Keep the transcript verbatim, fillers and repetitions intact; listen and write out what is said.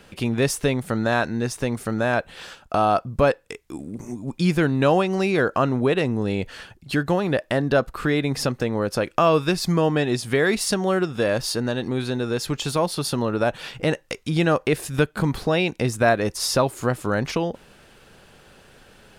taking this thing from that and this thing from that. Uh, but either knowingly or unwittingly, you're going to end up creating something where it's like, oh, this moment is very similar to this, and then it moves into this, which is also similar to that. And, you know, if the complaint is that it's self-referential,